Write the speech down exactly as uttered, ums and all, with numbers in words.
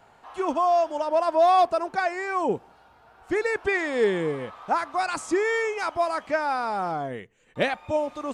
Que o Rômulo, a bola volta, não caiu. Felipe, agora sim a bola cai. É ponto do